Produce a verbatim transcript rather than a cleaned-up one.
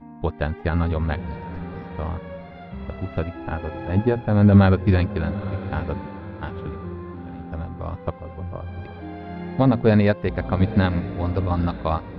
potenciál nagyon meg a, a huszadik században egyértelműen, de már a tizenkilencedik század második szerintem ebben a szakaszban tartozik. Vannak olyan értékek, amit nem gondol annak a